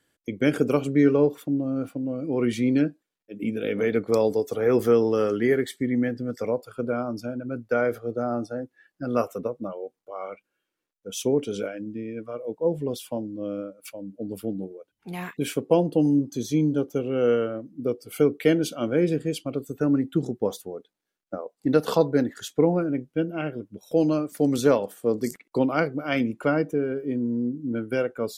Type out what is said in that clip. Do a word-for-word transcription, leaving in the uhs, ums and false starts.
Ik ben gedragsbioloog van, uh, van uh, origine. En iedereen weet ook wel dat er heel veel uh, leerexperimenten met ratten gedaan zijn en met duiven gedaan zijn. En laten dat nou op een paar uh, soorten zijn die, waar ook overlast van, uh, van ondervonden wordt. Ja. Dus verpand om te zien dat er, uh, dat er veel kennis aanwezig is, maar dat het helemaal niet toegepast wordt. Nou, in dat gat ben ik gesprongen en ik ben eigenlijk begonnen voor mezelf. Want ik kon eigenlijk mijn ei niet kwijt uh, in mijn werk als